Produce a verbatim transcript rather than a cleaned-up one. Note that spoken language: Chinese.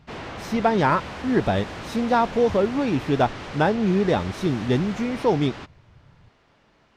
西班牙、日本、新加坡和瑞士的男女两性人均寿命